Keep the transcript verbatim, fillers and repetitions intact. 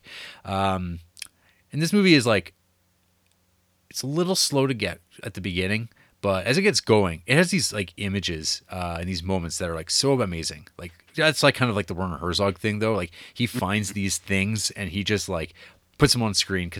Um, and this movie is like, it's a little slow to get at the beginning, but as it gets going, it has these like images uh, and these moments that are like so amazing. Like that's like kind of like the Werner Herzog thing though. Like he finds these things and he just like puts them on screen